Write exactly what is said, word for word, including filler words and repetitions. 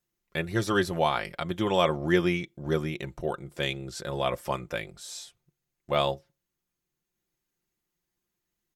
And here's the reason why. I've been doing a lot of really, really important things and a lot of fun things. Well,